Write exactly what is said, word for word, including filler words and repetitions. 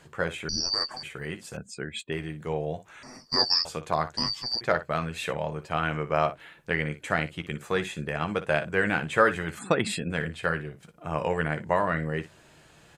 pressure rates. That's their stated goal. Also talked, we talk about on this show all the time about they're going to try and keep inflation down, but that they're not in charge of inflation. They're in charge of uh, overnight borrowing rates.